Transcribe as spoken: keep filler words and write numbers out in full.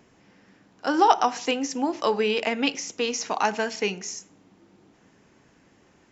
a lot of things move away and make space for other things